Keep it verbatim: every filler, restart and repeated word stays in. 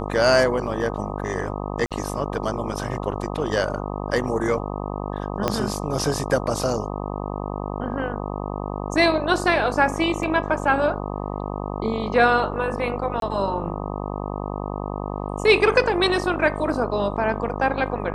que, ay, bueno, ya como que X, ¿no? Te mando un mensaje cortito, ya ahí murió. No sé, Ujú, no sé si te ha pasado. ujú. Sí, no sé, o sea, sí, sí me ha pasado y yo más bien como... Sí, creo que también es un recurso como para cortar la conversación.